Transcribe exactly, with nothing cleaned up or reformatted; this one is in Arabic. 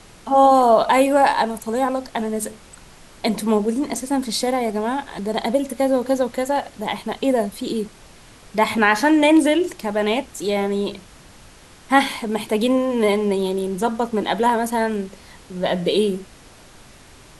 اه ايوه، انا طالع لك، انا نازل. انتوا موجودين اساسا في الشارع يا جماعه؟ ده انا قابلت كذا وكذا وكذا، ده احنا ايه ده، في ايه؟ ده احنا عشان ننزل كبنات يعني، ها محتاجين ن- يعني نظبط من قبلها مثلا بقد ايه.